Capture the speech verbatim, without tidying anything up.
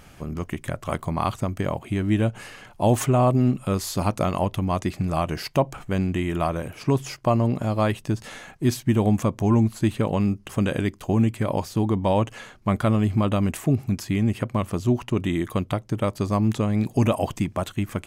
in Wirklichkeit drei Komma acht Ampere, auch hier wieder, aufladen. Es hat einen automatischen Ladestopp, wenn die Ladeschlussspannung erreicht ist, ist wiederum verpolungssicher und von der Elektronik her auch so gebaut, man kann noch nicht mal damit Funken ziehen. Ich habe mal versucht, die Kontakte da zusammenzuhängen oder auch die Batterieverkehr